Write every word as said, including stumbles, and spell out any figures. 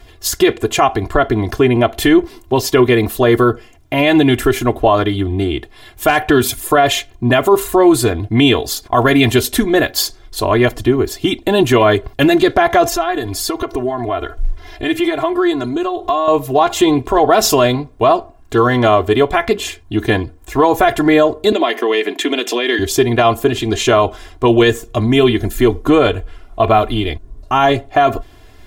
Skip the chopping, prepping, and cleaning up too, while still getting flavor and the nutritional quality you need. Factor's fresh, never frozen meals are ready in just two minutes. So all you have to do is heat and enjoy, and then get back outside and soak up the warm weather. And if you get hungry in the middle of watching pro wrestling, well, during a video package, you can throw a Factor meal in the microwave, and two minutes later, you're sitting down finishing the show, but with a meal you can feel good about eating. I have